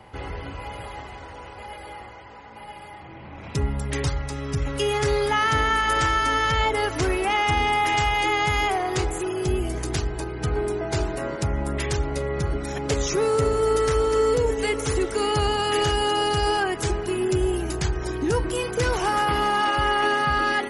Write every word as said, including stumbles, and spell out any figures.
Looking too hard